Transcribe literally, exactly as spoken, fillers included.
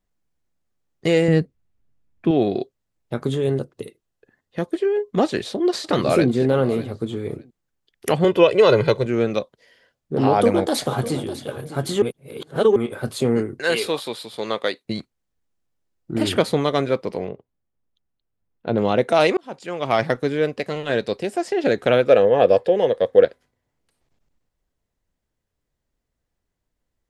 えーっと、ひゃくじゅうえんだって。ひゃくじゅうえんマジそんなしたんだ、あれ。にせんじゅうななねんひゃくじゅうえん。あ、本当だ。今でもひゃくじゅうえんだ。元が確かはちじゅうじゃない。はちじゅうえん。あとはちじゅうよん。そうそうそうそう、なんかいい。確かそんな感じだったと思う。あ、でもあれか、今はちじゅうよんがひゃくじゅうえんって考えると、偵察戦車で比べたらまあ妥当なのか、これ。